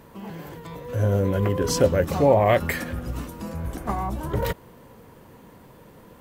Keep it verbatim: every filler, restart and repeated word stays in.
And I need to set my clock.